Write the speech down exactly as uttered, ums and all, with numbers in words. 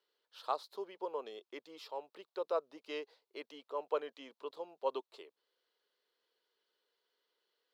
স্বাস্থ্য বিপণনে এটি সম্পৃক্ততার দিকে এটি কোম্পানিটির প্রথম পদক্ষেপ।